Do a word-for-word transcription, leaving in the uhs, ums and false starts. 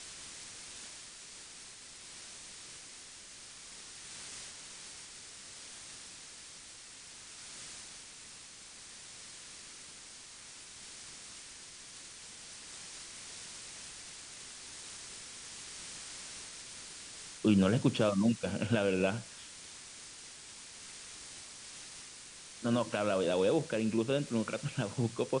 Uy, no la he escuchado nunca, la verdad. No, no, claro, la voy, la voy a buscar, incluso dentro de un rato la busco